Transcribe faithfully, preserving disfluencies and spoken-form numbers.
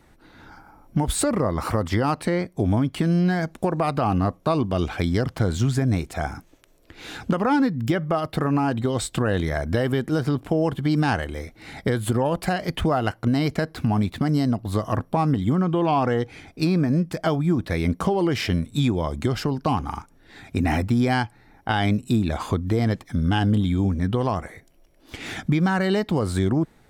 مبصرة الخرجياتي وممكن بقربعدانا الطلبة الخيرتها زوزانيتا. دبران تجبا ترناديو أستراليا ديفيد ليتلبورت بماريلي ازروتا اتوالق نيتت موني ثمانية نقطة أربعة مليون دولار ايمنت او يوتا ين كواليشن ايوا جو سلطانا ان هدية اين إلى خدينة اما مليون دولار. بماريلي توزيرو